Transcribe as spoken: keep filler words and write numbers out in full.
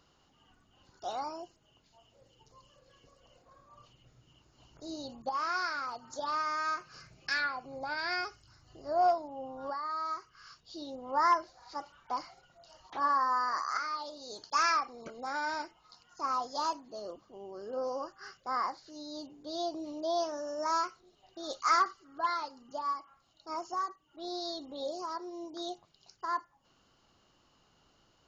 Idza jaa nasrullahi wal fath ra'aitan sayadkhuluna fi dinillahi afwaja fasabbih bihamdi